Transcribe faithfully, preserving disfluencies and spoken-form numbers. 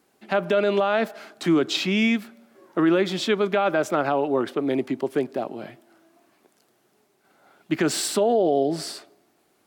have done in life to achieve a relationship with God. That's not how it works, but many people think that way. Because souls